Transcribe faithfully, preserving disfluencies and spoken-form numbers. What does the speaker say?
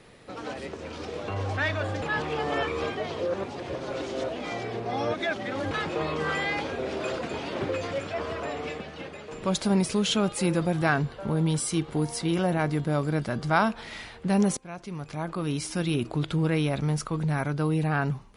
Prego, Poštovani slušaoci, dobar dan. U emisiji Put svile Radio Beograda dva danas pratimo tragove istorije i kulture jermenskog naroda u Iranu.